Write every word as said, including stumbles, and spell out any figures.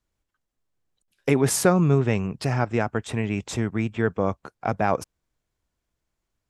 It was so moving to have the opportunity to read your book about